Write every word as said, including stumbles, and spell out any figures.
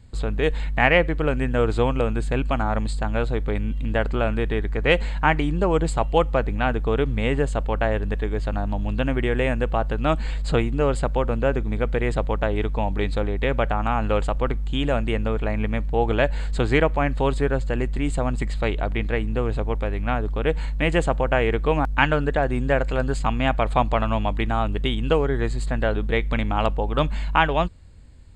வந்து நிறைய பீப்புள் வந்து இந்த ஒரு ஜோனில் வந்து செல் பண்ண ஆரம்பிச்சிட்டாங்க. ஸோ இப்போ இந்த இடத்துல வந்துட்டு இருக்குது. அண்ட் இந்த ஒரு சப்போர்ட் பார்த்திங்கன்னா அதுக்கு ஒரு மேஜர் சப்போர்ட்டாக இருந்துட்டு இருக்குது. ஸோ நம்ம முந்தின வீடியோலேயே வந்து பார்த்துருந்தோம். ஸோ இந்த ஒரு சப்போர்ட் வந்து அதுக்கு மிகப்பெரிய சப்போர்ட்டாக இருக்கும் அப்படின்னு சொல்லிட்டு. பட் ஆனால் அந்த ஒரு சப்போர்ட்டுக்கு கீழே வந்து எந்த ஒரு லைன்லையுமே போகலை. So zero point four zero தள்ளி த்ரீ செவன் சிக்ஸ் ஃபைவ் அப்படின்ற இந்த ஒரு சப்போர்ட் பார்த்திங்கன்னா அதுக்கு ஒரு மேஜர் சப்போர்ட்டாக இருக்கும். அண்ட் வந்துட்டு அது இந்த இடத்துல வந்து செம்மையாக பர்ஃபார்ம் பண்ணணும் அப்படின்னா வந்துட்டு இந்த ஒரு ரெசிஸ்டன்ட் அது பிரேக் பண்ணி மேலே போகணும். And one